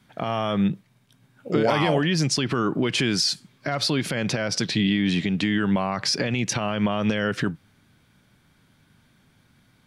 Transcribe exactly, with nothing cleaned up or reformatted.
Um, wow. Again, we're using Sleeper, which is absolutely fantastic to use. You can do your mocks anytime on there. If you're